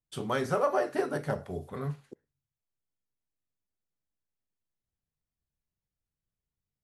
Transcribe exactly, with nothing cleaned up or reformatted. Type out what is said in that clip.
Isso, mas ela vai ter daqui a pouco, né?